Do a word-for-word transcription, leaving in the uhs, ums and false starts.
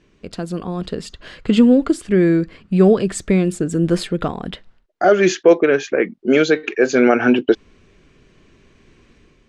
as an artist. Could you walk us through your experiences in this regard? As we've spoken, it's like music isn't one hundred percent